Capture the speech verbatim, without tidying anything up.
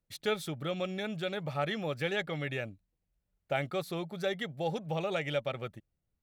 Mister Subramanian ଜଣେ ଭାରି ମଜାଳିଆ କମେଡିଆନ୍ । ତାଙ୍କ ଶୋ'କୁ ଯାଇକି ବହୁତ ଭଲ ଲାଗିଲା, ପାର୍ବତୀ ।